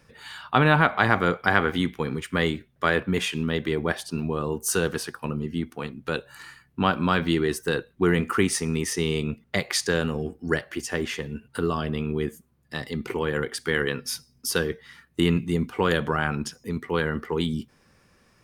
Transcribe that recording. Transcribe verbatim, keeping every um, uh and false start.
I mean, I have, I have a, I have a viewpoint which may, by admission, may be a Western world service economy viewpoint, but my my view is that we're increasingly seeing external reputation aligning with uh, employer experience. So the the employer brand, employer employee